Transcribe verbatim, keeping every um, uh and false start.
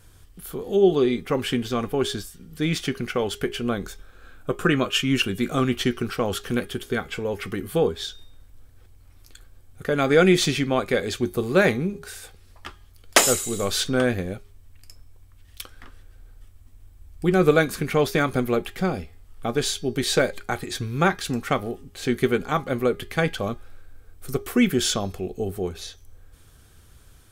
For all the Drum Machine Designer voices, these two controls, pitch and length, are pretty much usually the only two controls connected to the actual Ultrabeat voice. Okay, now the only issues you might get is with the length. Go with our snare here. We know the length controls the amp envelope decay. Now this will be set at its maximum travel to give an amp envelope decay time for the previous sample or voice.